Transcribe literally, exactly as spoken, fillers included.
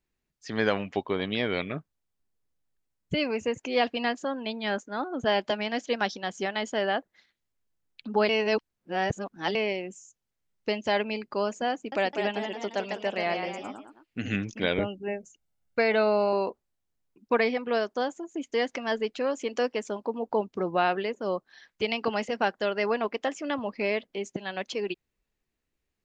Sí me da un poco de miedo, ¿no? Sí, pues es que al final son niños, ¿no? O sea, también nuestra imaginación a esa edad puede de eso, es pensar mil cosas y para ti van a ser totalmente reales, ¿no? Ujú, claro. Entonces, pero, por ejemplo, todas esas historias que me has dicho, siento que son como comprobables o tienen como ese factor de, bueno, ¿qué tal si una mujer este, en la noche grita?